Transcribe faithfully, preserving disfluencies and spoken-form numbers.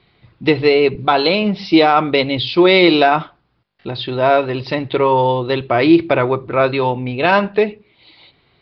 desde Valencia, Venezuela, la ciudad del centro del país para Web Radio Migrante,